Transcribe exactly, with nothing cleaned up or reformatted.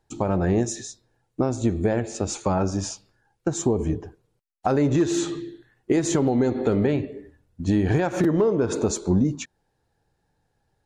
paranaenses nas diversas fases da sua vida. Além disso, esse é o momento também de, reafirmando estas políticas,